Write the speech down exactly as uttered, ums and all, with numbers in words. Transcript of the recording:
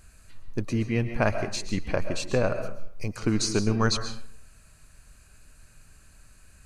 The Debian package dpkgdev includes the numerous